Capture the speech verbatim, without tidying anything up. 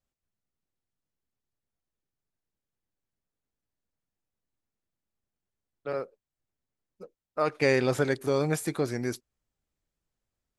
Lo- Ok, los electrodomésticos indios.